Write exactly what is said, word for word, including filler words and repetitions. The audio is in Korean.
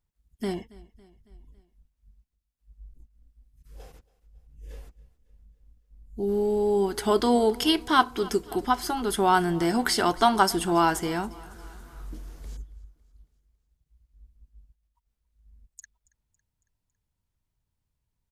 네. 오, 저도 케이팝도 듣고 팝송도 좋아하는데 혹시 어떤 가수 좋아하세요?